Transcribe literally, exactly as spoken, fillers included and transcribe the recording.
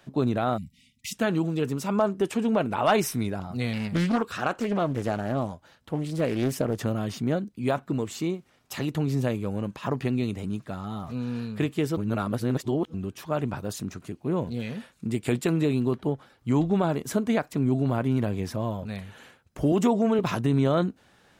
권이랑 비슷한 요금제가 지금 삼만 원대 초중반에 나와 있습니다. 네. 이거로 갈아타기만 하면 되잖아요. 통신사 일일사로 전화하시면 위약금 없이 자기 통신사의 경우는 바로 변경이 되니까 음. 그렇게 해서 우리는 아마존에서도 추가 할인 받았으면 좋겠고요. 예. 이제 결정적인 것도 요금 할인, 선택 약정 요금 할인이라고 해서 네. 보조금을 받으면